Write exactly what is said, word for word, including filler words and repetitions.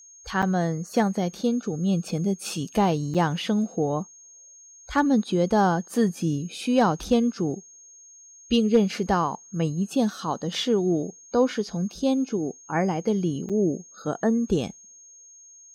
他们像在天主面前的乞丐一样生活，他们觉得自己需要天主，并认识到每一件好的事物都是从天主而来的礼物和恩典。